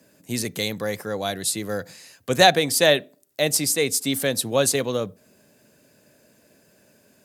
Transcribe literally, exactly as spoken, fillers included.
He's a game breaker at wide receiver. But that being said, N C State's defense was able to